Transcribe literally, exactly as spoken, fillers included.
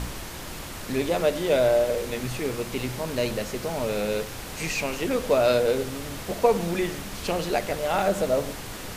Le gars m'a dit euh, mais monsieur, votre téléphone là il a sept ans, euh, juste changez-le quoi. Euh, pourquoi vous voulez changer la caméra? Ça va vous